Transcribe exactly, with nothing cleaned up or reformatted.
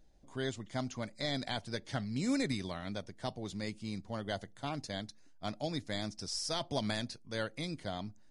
Careers would come to an end after the community learned that the couple was making pornographic content on OnlyFans to supplement their income